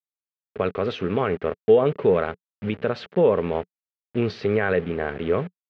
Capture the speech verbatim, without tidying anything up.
qualcosa sul monitor, o ancora vi trasformo un segnale binario